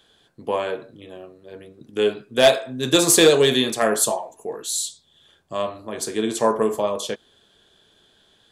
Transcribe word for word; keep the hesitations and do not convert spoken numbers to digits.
But, you know, I mean, the that it doesn't stay that way the entire song, of course. Um, like I said, get a guitar profile, check